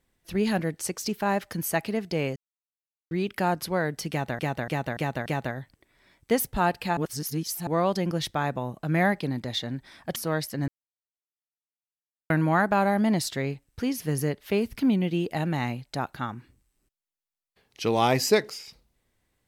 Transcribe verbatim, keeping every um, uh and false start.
three hundred sixty-five consecutive days. Read God's Word together, together, together, together, together. This podcast was World English Bible, American Edition, a source and to learn more about our ministry, please visit faith community m a dot com. July sixth.